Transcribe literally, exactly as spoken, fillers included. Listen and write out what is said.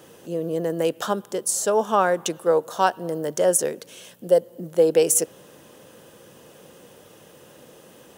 Union, and they pumped it so hard to grow cotton in the desert that they basically